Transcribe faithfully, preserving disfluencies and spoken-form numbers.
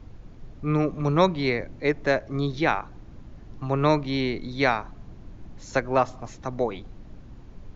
Ну, многие — это не я. Многие я. Согласна с тобой.